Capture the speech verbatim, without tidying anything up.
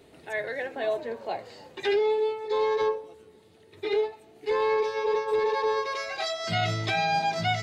All right, we're gonna play Old Joe Clark.